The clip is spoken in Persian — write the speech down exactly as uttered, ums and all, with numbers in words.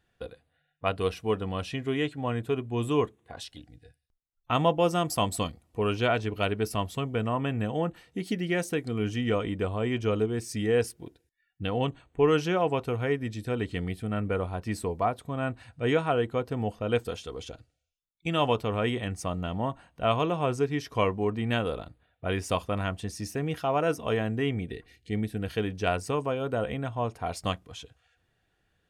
داره و داشبورد ماشین رو یک مانیتور بزرگ تشکیل میده. اما بازم سامسونگ، پروژه عجیب غریب سامسونگ به نام نئون یکی دیگه از تکنولوژی یا ایده های جالب سی اس بود. نئون پروژه آواتارهای دیجیتالی که میتونن به راحتی صحبت کنن و یا حرکات مختلف داشته باشن. این آواتارهای انسان نما در حال حاضر هیچ کاربردی ندارن، ولی ساختن همچین سیستمی خبر از آینده‌ای میده که میتونه خیلی جذاب و یا در عین حال ترسناک باشه.